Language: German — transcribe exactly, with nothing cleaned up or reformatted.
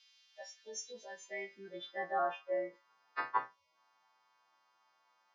das Christus als Weltenrichter darstellt.